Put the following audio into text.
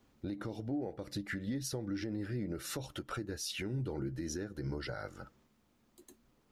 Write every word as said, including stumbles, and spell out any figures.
Les corbeaux en particulier semblent générer une forte prédation dans le désert des Mojaves.